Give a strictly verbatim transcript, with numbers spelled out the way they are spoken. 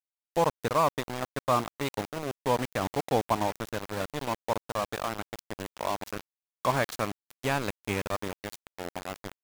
Sporttiraatiin jatketaan viikon kuluttua, mikä on kokoonpano, se selviää silloin. Sporttiraati aina keskiviikko aamuisin kahdeksan jälkeen radio